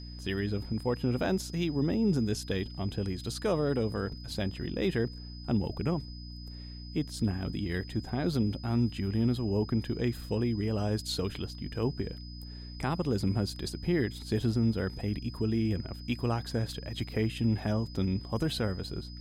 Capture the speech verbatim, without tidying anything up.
Series of unfortunate events, he remains in this state until he's discovered over a century later and woken up. It's now the year two thousand, and Julian is awoken to a fully realised socialist utopia. Capitalism has disappeared, citizens are paid equally and have equal access to education, health and other services.